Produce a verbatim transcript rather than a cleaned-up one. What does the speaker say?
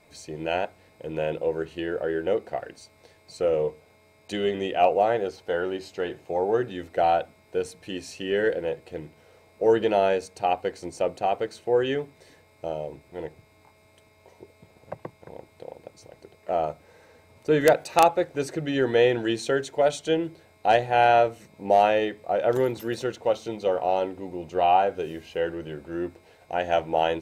You've seen that. And then over here are your note cards. So doing the outline is fairly straightforward. You've got this piece here, and it can organize topics and subtopics for you. Um, I'm gonna, I don't want that selected. Uh, so you've got topic. This could be your main research question. I have my, I, everyone's research questions are on Google Drive that you've shared with your group. I have mine